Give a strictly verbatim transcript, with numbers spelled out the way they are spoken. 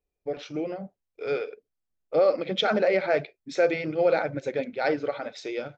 برشلونة آآ آه، ما كانش عامل أي حاجة، بسبب إيه؟ إن هو لاعب مزاجنجي، عايز راحة نفسية،